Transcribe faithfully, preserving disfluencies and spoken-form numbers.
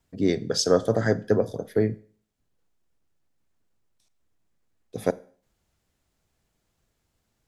جيم، بس لو اتفتحت بتبقى خرافية. انت فاهم؟